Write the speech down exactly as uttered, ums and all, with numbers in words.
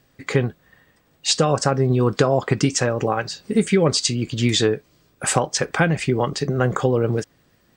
you can start adding your darker detailed lines. If you wanted to, you could use a, a felt tip pen if you wanted, and then colour in with